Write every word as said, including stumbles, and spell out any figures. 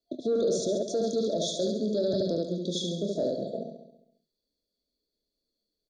führe es hauptsächlich aus Spendengeldern der britischen Bevölkerung.